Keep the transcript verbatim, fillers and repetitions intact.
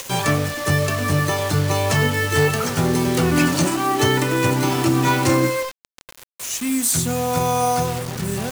She saw